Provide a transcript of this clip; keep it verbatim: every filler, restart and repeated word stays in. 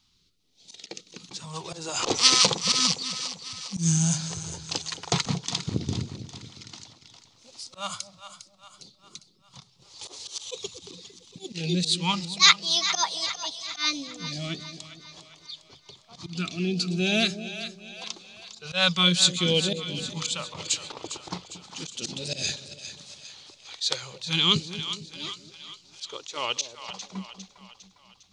So it was a yeah. What's that? And this one. That you got in your hand. Right. Put that one into there. So they're both secured. Push that one just under there. So turn it on. Turn it on. Turn it on. It's got charge.